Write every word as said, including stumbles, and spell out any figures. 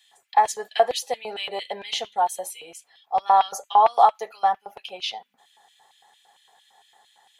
as with other stimulated emission processes, allows all optical amplification.